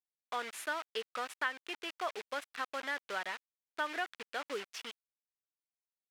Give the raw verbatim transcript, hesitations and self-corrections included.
ଅଂଶ ଏକ ସାଙ୍କେତିକ ଉପସ୍ଥାପନା ଦ୍ୱାରା ସଂରକ୍ଷିତ ହୋଇଛି।